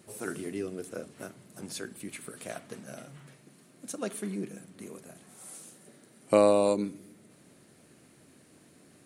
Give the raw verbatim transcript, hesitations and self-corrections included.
third year dealing with an uncertain future for a captain. Uh, what's it like for you to deal with that? Um,